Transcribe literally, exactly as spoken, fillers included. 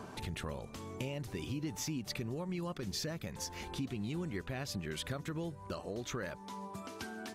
control. And the heated seats can warm you up in seconds, keeping you and your passengers comfortable the whole trip.